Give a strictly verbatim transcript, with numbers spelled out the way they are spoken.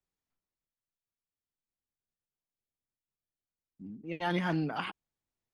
يعني هن